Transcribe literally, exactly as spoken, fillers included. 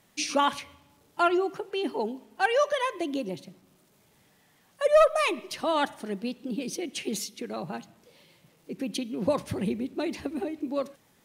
shot, or you could be hung, or you could have the guillotine. And your man thought for a bit, and he said, "Just, you know what? If it didn't work for him, it might have mightn't work."